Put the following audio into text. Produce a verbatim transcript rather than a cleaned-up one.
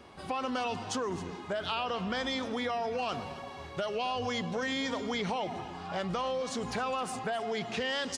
fundamental truth that out of many we are one, that while we breathe, we hope, and those who tell us that we can't